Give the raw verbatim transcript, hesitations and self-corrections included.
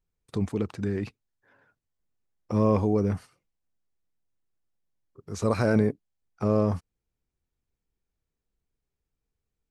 كنت في اولى ابتدائي. اه هو ده. صراحة يعني. اه.